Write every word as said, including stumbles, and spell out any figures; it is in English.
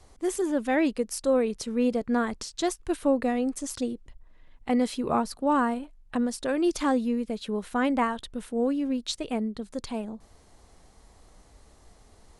This is a very good story to read at night just before going to sleep. And if you ask why, I must only tell you that you will find out before you reach the end of the tale.